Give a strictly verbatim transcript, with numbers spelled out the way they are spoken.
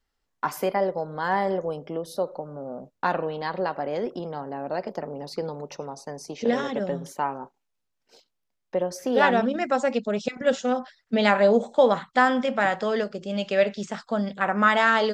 hacer algo mal o incluso como arruinar la pared y no, la verdad que terminó siendo mucho más sencillo de lo que Claro. pensaba. Pero sí, a Claro, a mí mí, me pasa que, por ejemplo, yo me la rebusco bastante para todo lo que tiene que ver quizás con armar algo